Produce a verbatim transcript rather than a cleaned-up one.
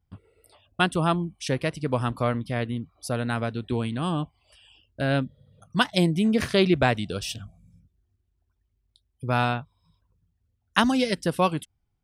من تو هم شرکتی که با هم کار میکردیم سال نود و دو اینا، من اندینگ خیلی بدی داشتم و اما یه اتفاقی